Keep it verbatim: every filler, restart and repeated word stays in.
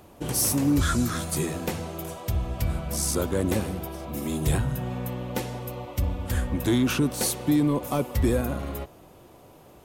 Слышишь, дед, загоняет меня, дышит в спину опять.